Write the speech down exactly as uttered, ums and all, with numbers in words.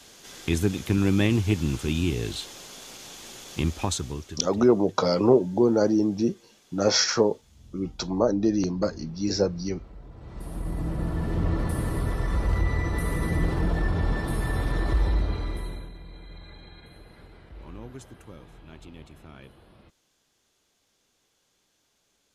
is that it can remain hidden for years. Impossible to naguye mu kantu ubwo narindi nasho bituma ndirimba ibyiza bye. On August the twelfth, nineteen eighty-five,